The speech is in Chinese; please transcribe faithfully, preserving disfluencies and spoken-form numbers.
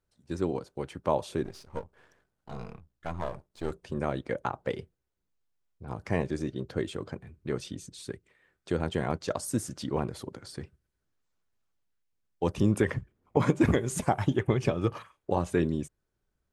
就是我我去报税的时候，嗯，刚好就听到一个阿伯，然后看起来就是已经退休，可能六七十岁，结果他居然要缴四十几万的所得税。我听这个，我整个傻眼，我想说，哇塞，你